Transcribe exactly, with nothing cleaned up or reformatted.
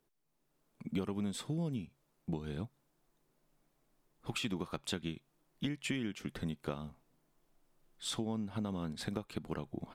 여러분은 소원이 뭐예요? 혹시 누가 갑자기 일주일 줄 테니까 소원 하나만 생각해 보라고